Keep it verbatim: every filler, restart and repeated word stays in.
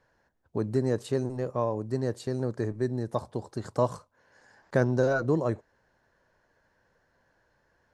والدنيا تشيلني اه والدنيا تشيلني وتهبدني طخ طخ طخ طخ. كان ده دول